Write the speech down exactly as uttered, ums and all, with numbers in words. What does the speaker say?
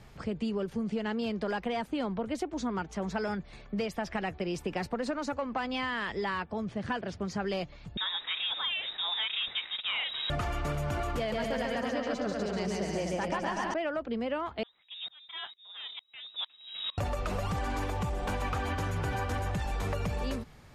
objetivo, el funcionamiento, la creación? ¿Por qué se puso en marcha un salón de estas características? Por eso nos acompaña la concejal responsable y además de las grandes cuestiones destacadas. Pero lo primero es...